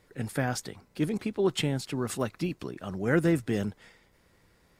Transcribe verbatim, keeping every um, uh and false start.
and fasting, giving people a chance to reflect deeply on where they've been